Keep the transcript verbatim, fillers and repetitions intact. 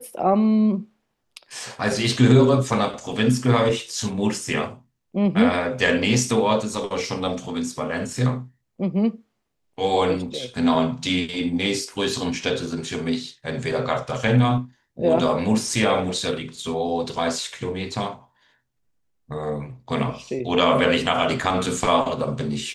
Ähm, Also ich gehöre, von der Provinz gehöre ich zu Murcia. mhm, Äh, der nächste Ort ist aber schon dann Provinz Valencia. mhm, Und verstehe. genau, und die nächstgrößeren Städte sind für mich entweder Cartagena Ja, oder Murcia. Murcia liegt so dreißig Kilometer. Ähm, genau. verstehe. Oder wenn ich nach Alicante fahre, dann bin ich